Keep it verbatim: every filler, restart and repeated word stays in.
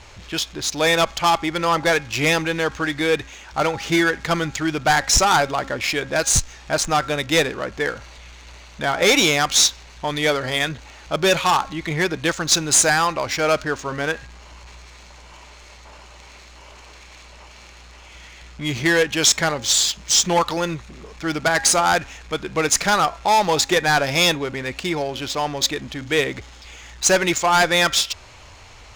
just it's laying up top, even though I've got it jammed in there pretty good. I don't hear it coming through the back side like I should. That's that's not going to get it right there. Now eighty amps, on the other hand, a bit hot. You can hear the difference in the sound. I'll shut up here for a minute. You hear it just kind of snorkeling through the backside, but but it's kind of almost getting out of hand with me. The keyhole's just almost getting too big. seventy-five amps.